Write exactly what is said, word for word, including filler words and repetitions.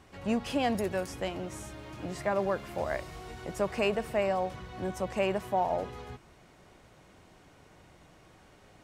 You can do those things. You just got to work for it. It's okay to fail, and it's okay to fall.